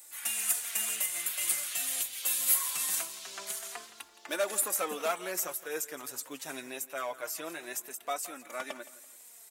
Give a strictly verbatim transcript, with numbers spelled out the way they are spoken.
Me da gusto saludarles a ustedes que nos escuchan en esta ocasión, en este espacio en Radio Metrópoli.